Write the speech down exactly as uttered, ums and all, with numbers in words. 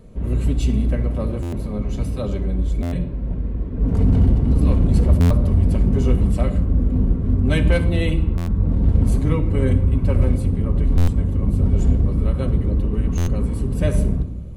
wychwycili tak naprawdę funkcjonariusze Straży Granicznej z lotniska w Katowicach, w Pyrzowicach. Najpewniej z grupy interwencji pirotechnicznej, którą serdecznie pozdrawiam i gratuluję przy okazji sukcesu.